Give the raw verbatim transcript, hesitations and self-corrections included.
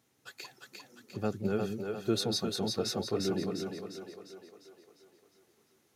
vingt-neuf deux cent cinquante à Saint-Paul-de-Léon